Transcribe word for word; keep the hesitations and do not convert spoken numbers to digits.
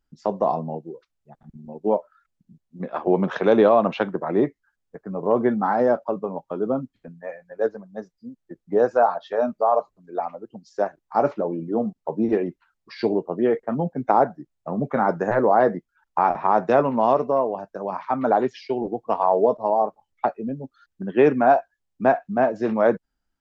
مصدق على الموضوع. يعني الموضوع هو من خلالي، اه انا مش هكذب عليك، لكن الراجل معايا قلبا وقالبا ان ان لازم الناس دي تتجازى عشان تعرف ان اللي عملته مش سهل. عارف لو اليوم طبيعي والشغل طبيعي كان ممكن تعدي، او ممكن اعديها له عادي، هعديها له النهارده وهحمل عليه في الشغل، وبكره هعوضها واعرف حقي منه من غير ما ما ما اذي المعد.